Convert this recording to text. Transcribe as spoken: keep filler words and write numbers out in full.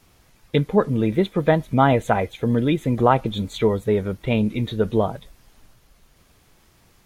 Importantly, this prevents myocytes from releasing glycogen stores they have obtained into the blood.